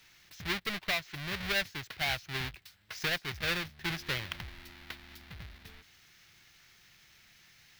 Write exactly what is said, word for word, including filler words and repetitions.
Sweeping across the Midwest this past week, Seth is headed to the stand.